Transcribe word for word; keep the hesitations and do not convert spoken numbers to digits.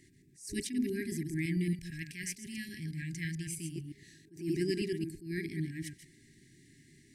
Switching Board is a brand new podcast studio in downtown D C with the ability to record and live